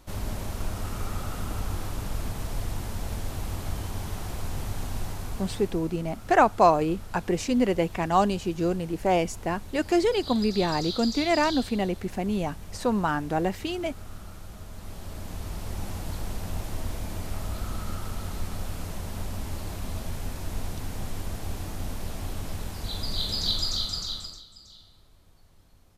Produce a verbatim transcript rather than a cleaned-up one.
consuetudine. Però poi, a prescindere dai canonici giorni di festa, le occasioni conviviali continueranno fino all'Epifania, sommando alla fine